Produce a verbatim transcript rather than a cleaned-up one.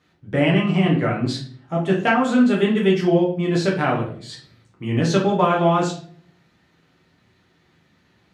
banning handguns up to thousands of individual municipalities, municipal bylaws,